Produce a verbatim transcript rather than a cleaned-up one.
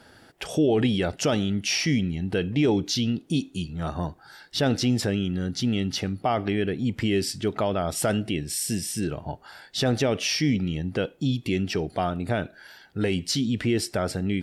获利啊赚赢去年的六金一银啊哈，像金城银呢，今年前八个月的 E P S 就高达 三点四四 了哈，相较去年的 一点九八， 你看累计 E P S 达成率